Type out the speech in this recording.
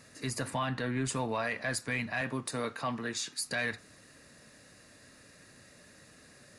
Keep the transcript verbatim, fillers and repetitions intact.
is defined the usual way as being able to accomplish stated